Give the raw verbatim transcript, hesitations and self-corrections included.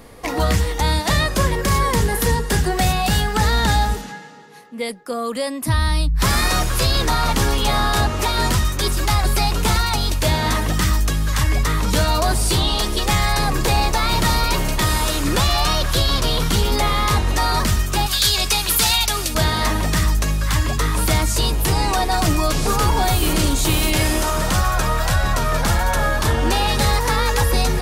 The golden time 始まる予感未知なる世界が常識なんてバイバイ I make it ひらっと手に入れてみせるわ差しつわの我不会允许